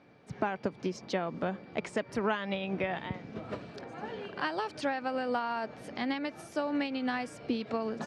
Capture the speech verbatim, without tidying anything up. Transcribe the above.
Part of this job, except running? And I love travel a lot, and I met so many nice people.